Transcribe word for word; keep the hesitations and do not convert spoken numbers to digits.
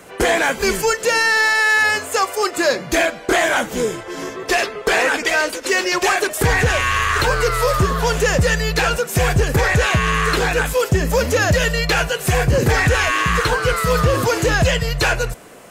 penalty. The Fontaine, the Fontaine. The penalty. The penalty. Jenny was the Fontaine. Fontaine, Fontaine, Fontaine. Jenny doesn't Fontaine. Fontaine, Fontaine, Fontaine. Jenny doesn't Fontaine. Fontaine, Fontaine, Fontaine. Jenny doesn't.